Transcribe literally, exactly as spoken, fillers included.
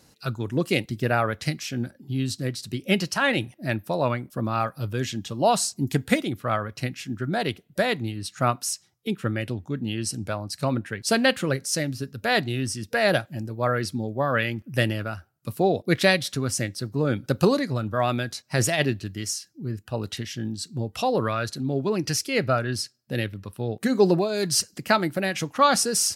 a good look in. To get our attention, news needs to be entertaining and following from our aversion to loss and competing for our attention. Dramatic bad news trumps incremental good news and balanced commentary. So naturally it seems that the bad news is badder and the worries more worrying than ever before, which adds to a sense of gloom. The political environment has added to this, with politicians more polarised and more willing to scare voters than ever before. Google the words "the coming financial crisis"